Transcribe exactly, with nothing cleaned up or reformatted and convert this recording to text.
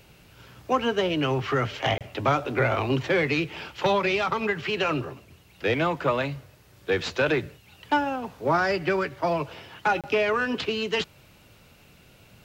What do they know for a fact about the ground thirty, forty, a hundred feet under them? They know, Cully. They've studied. Oh, why do it, Paul? I guarantee this